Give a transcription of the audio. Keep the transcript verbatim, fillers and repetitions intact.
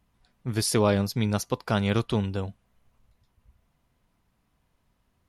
"wysyłając mi na spotkanie rotundę."